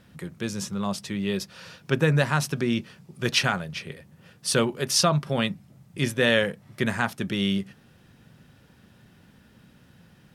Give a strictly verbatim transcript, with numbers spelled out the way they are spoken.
good business in the last two years. But then there has to be the challenge here. So at some point, is there going to have to be